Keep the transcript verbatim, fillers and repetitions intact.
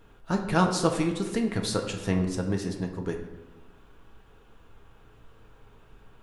"I can't suffer you to think of such a thing," said Missus Nickleby.